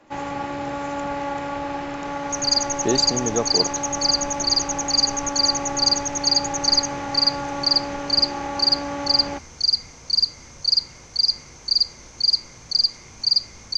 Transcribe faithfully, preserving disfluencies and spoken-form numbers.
Песни Мегапорт.